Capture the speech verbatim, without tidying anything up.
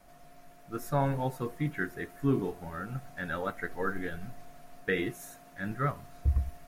The song also features a flugelhorn, an electric organ, bass, and drums.